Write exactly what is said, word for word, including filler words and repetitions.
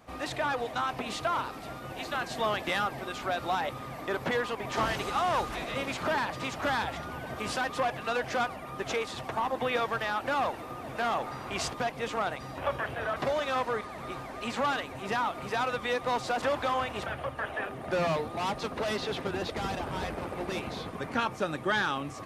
This guy will not be stopped. He's not slowing down for this red light. It appears he'll be trying to get, oh, and he's crashed, he's crashed. He sideswiped another truck. The chase is probably over now. No, no, he Specht is running. Pulling over, he, he's running, he's out. He's out of the vehicle, still going. He's... There are lots of places for this guy to hide from police. The cops on the grounds